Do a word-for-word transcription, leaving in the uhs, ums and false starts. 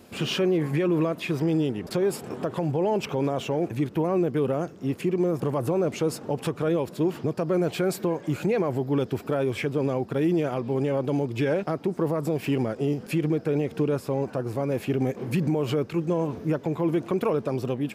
W przestrzeni wielu lat się zmienili. Co jest taką bolączką naszą, wirtualne biura i firmy prowadzone przez obcokrajowców, notabene często ich nie ma w ogóle tu w kraju, siedzą na Ukrainie albo nie wiadomo gdzie, a tu prowadzą firmę i firmy te niektóre są tak zwane firmy widmo, że trudno jakąkolwiek kontrolę tam zrobić.